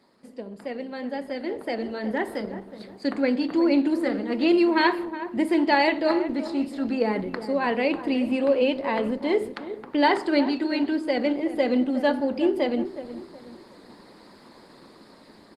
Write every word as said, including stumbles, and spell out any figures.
seven ones are seven, seven ones are seven. So twenty-two into seven. Again, you have this entire term which needs to be added. So I'll write three hundred eight as it is, plus twenty-two into seven is seven twos are fourteen, seven.